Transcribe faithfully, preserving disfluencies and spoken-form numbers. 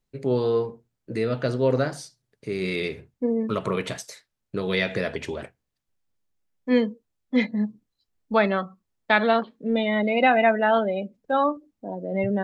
tiempo de vacas gordas, eh, Mm, lo aprovechaste. Luego ya queda pechugar. mm. Bueno, Carlos, me alegra haber hablado de esto para tener una